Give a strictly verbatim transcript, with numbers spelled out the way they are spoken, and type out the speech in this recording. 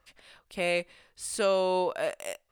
Okay, so uh,